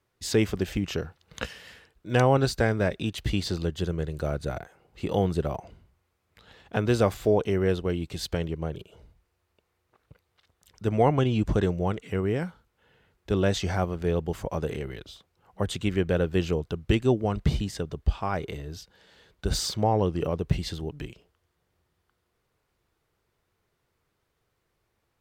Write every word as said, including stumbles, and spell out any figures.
save for the future. Now understand that each piece is legitimate in God's eye. He owns it all. And these are four areas where you can spend your money. The more money you put in one area, the less you have available for other areas. Or to give you a better visual, the bigger one piece of the pie is, the smaller the other pieces will be.